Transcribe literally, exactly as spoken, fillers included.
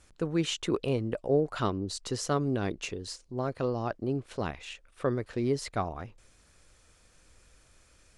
The wish to end all comes to some natures like a lightning flash from a clear sky.